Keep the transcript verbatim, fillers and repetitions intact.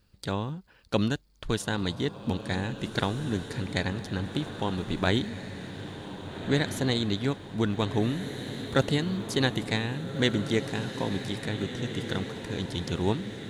chó cầm nít thôi xa mà giết bóng cá thì trống đừng khăn cài rắn cho nắm píp pon một bị bấy với đặc sản này để giúp buồn quang húngประเทศเจนาติกาไม่เป็นเจียกาก็มีเจียกาอยู่ที่ติดตรงกับเธอจริงๆจะรวม